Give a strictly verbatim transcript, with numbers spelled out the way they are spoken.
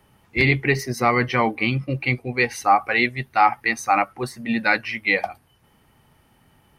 Ele precisava de alguém com quem conversar para evitar pensar na possibilidade de guerra.